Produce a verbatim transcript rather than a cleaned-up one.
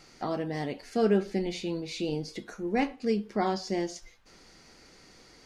automatic photo finishing machines to correctly process